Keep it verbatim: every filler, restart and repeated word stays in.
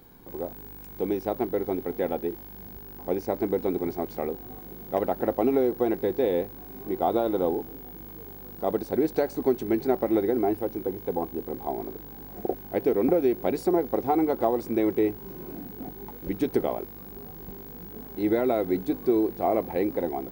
తొమ్మిది శాతం పెరుగుతుంది ప్రతి ఏడాది, పది శాతం పెరుగుతుంది కొన్ని సంవత్సరాలు. కాబట్టి అక్కడ పన్నులు అయిపోయినట్టయితే మీకు ఆదాయాలు రావు. కాబట్టి సర్వీస్ ట్యాక్స్లు కొంచెం పెంచినా పర్లేదు, కానీ మ్యానుఫ్యాక్చరింగ్ తగ్గిస్తే బాగుంటుంది చెప్పిన భావం ఉన్నది. అయితే రెండోది, పరిశ్రమకు ప్రధానంగా కావాల్సింది ఏమిటి? విద్యుత్తు కావాలి. ఈవేళ విద్యుత్తు చాలా భయంకరంగా ఉంది.